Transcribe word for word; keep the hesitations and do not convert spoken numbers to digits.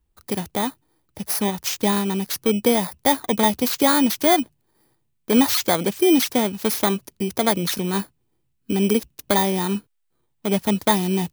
Akkurat det fikk så at stjernene eksploderte og blei til stjernestøv. Det meste av det fine støvet forsvant ut av verdensrommet, men litt blei igjen, og det fant veien ned